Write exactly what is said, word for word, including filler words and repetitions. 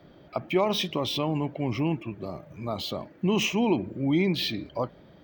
a pior situação no conjunto da nação. No Sul, o índice